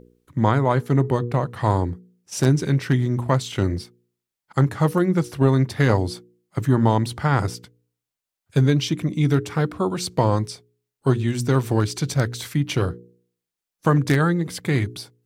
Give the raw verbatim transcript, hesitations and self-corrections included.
my life in a book dot com sends intriguing questions, uncovering the thrilling tales of your mom's past, and then she can either type her response or use their voice-to-text feature. From daring escapes